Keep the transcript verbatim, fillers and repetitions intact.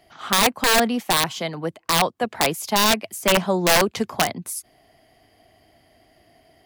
High quality fashion without the price tag? Say hello to Quince.